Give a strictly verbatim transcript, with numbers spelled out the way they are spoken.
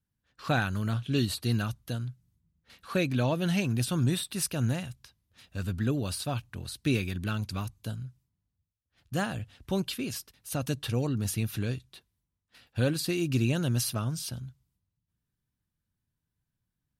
Stjärnorna lyste i natten. Skägglaven hängde som mystiska nät över blåsvart och spegelblankt vatten. Där på en kvist satt ett troll med sin flöjt. Höll sig i grenen med svansen.